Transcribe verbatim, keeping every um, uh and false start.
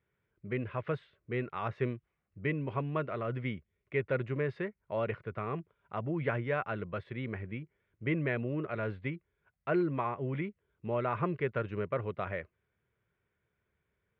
بن حفص بن عاصم بن محمد العدوی کے ترجمے سے اور اختتام ابو یحییٰ البصری مہدی بن میمون الازدی المعولی مولاھم کے ترجمے پر ہوتا ہے۔